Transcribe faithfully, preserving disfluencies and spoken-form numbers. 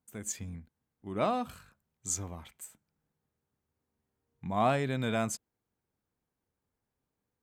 ստեցին ուրախ զվարթ։ Մայրը նրանց